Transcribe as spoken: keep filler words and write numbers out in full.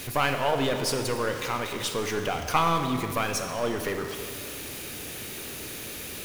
You can find all the episodes over at comic exposure dot com. You can find us on all your favorite